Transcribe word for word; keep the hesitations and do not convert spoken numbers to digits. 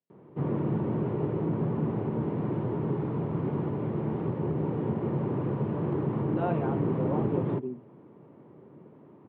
لا يا عم، ده واحد وعشرين.